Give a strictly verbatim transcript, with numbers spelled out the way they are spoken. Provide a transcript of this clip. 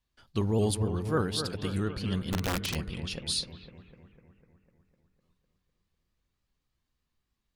The roles were reversed at the European Indoor Championships.